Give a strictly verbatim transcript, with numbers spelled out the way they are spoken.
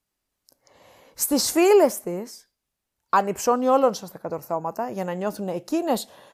Στις φίλες της ανυψώνει όλων σας τα κατορθώματα για να νιώθουν εκείνες